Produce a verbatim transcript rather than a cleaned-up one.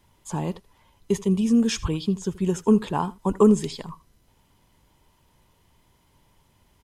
Zeit ist in diesen Gesprächen zu vieles unklar und unsicher.